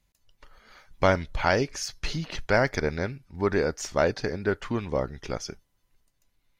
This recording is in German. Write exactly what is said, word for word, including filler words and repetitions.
Beim Pikes Peak Bergrennen wurde er Zweiter in der Tourenwagen-Klasse.